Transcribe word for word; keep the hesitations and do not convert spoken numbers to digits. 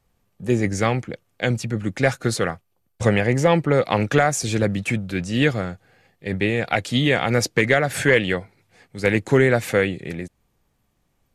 des exemples un petit peu plus clairs que cela. Premier exemple, en classe, j'ai l'habitude de dire eh bien, aquí Ana spega la feuille. Vous allez coller la feuille. Et les